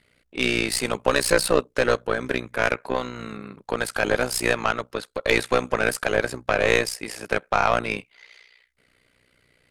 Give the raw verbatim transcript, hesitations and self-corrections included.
Y si no pones eso, te lo pueden brincar con, con escaleras así de mano, pues pu- ellos pueden poner escaleras en paredes y se trepaban y